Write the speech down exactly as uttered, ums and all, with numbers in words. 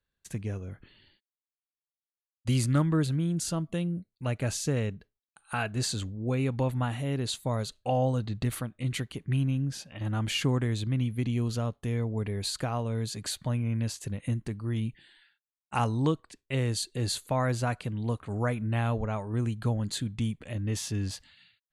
together. These numbers mean something. Like I said, I, this is way above my head as far as all of the different intricate meanings, and I'm sure there's many videos out there where there's scholars explaining this to the nth degree. I looked as as far as I can look right now without really going too deep, and this is